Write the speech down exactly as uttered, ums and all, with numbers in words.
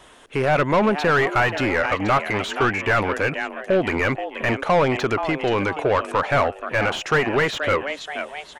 He had a momentary idea of knocking Scrooge down with it, holding him, and calling to the people in the court for help and a straight waistcoat.